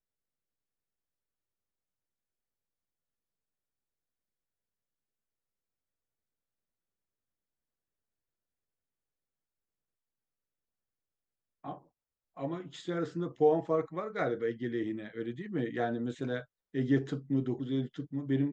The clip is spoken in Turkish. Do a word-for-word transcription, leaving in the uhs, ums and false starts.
A- Ama ikisi arasında puan farkı var galiba Ege lehine, öyle değil mi? Yani mesela Ege tıp mı dokuz Eylül tıp mı, benim